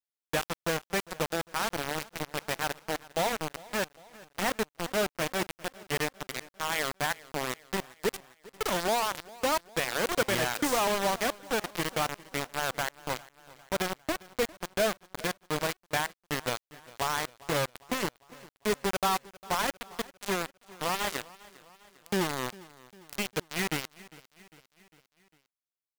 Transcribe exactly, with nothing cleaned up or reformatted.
That was their thing the whole time. It was like they had a cold ball. And I had to realize, I know you couldn't get into the entire backstory. It's been a long stuff there. It would have been yes. a two-hour-long episode if you'd have gone into the entire backstory. But an important thing to note, this relates back to the live show too, is that about five to six years prior to See the Beauty,